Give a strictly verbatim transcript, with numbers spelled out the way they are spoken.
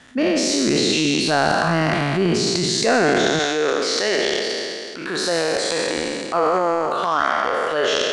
Mysteries are discouraging your state because they're expecting a wrong kind of pleasure.